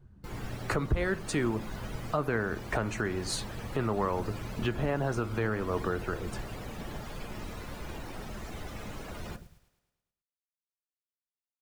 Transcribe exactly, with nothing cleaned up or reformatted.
Compared to other countries in the world, Japan has a very low birth rate.